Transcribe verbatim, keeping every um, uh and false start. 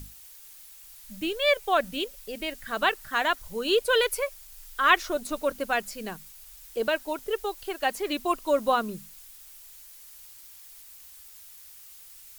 দিনের পর দিন এদের খাবার খারাপ হয়েই চলেছে, আর সহ্য করতে পারছি না। এবার কর্তৃপক্ষের কাছে রিপোর্ট করব আমি।